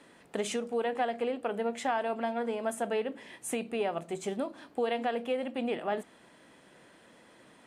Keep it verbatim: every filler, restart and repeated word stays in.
തൃശൂർ പൂരം കലക്കലിൽ പ്രതിപക്ഷ ആരോപണങ്ങൾ നിയമസഭയിലും C P I ആവർത്തിച്ചിരുന്നു. Pooram കലക്കിയതിന് പിന്നിൽ